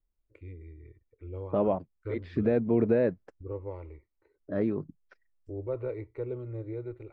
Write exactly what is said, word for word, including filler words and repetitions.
اوكي، اللي هو عمل طبعا عيد كاتب. شداد بورداد. برافو عليك. ايوه. وبدأ يتكلم ان ريادة